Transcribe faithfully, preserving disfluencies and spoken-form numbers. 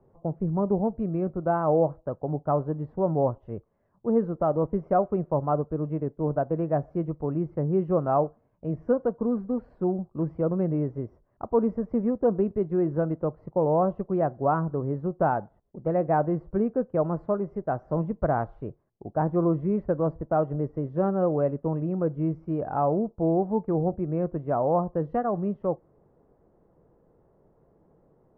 confirmando o rompimento da aorta como causa de sua morte. O resultado oficial foi informado pelo diretor da Delegacia de Polícia Regional em Santa Cruz do Sul, Luciano Menezes. A Polícia Civil também pediu o exame toxicológico e aguarda o resultado. O delegado explica que é uma solicitação de praxe. O cardiologista do Hospital de Messejana, Wellington Lima, disse ao Povo que o rompimento de aorta geralmente ocorre